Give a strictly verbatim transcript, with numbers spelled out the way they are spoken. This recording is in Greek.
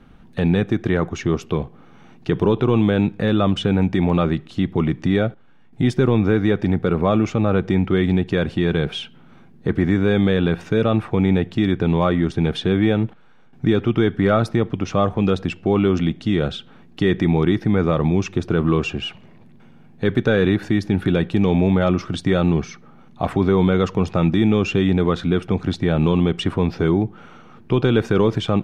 εν έτη τριακοσιοστό, και πρώτερον μεν έλαμψεν εν τη μοναδική πολιτεία, ύστερον δε δια την υπερβάλλουσαν αρετήν του έγινε και αρχιερεύς. Επειδή δε με ελευθέραν φωνήν εκήρυτεν ο Άγιος την ευσέβειαν, δια τούτου επιάστη από τους άρχοντας της πόλεως Λυκίας και ετιμωρήθη με δαρμούς και στρεβλώσεις. Έπειτα ερήφθη στην φυλακή νομού με άλλους χριστιανούς. Αφού δε ο Μέγας Κωνσταντίνος έγινε βασιλεύς των χριστιανών με ψήφον Θεού, τότε ελευθερώθησαν